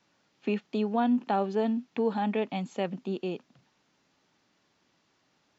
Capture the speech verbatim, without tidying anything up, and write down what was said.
fifty one thousand two hundred and seventy eight